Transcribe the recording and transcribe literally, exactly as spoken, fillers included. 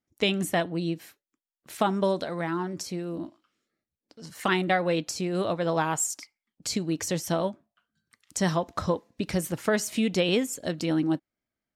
things that we've fumbled around to find our way to over the last two weeks or so to help cope. Because the first few days of dealing with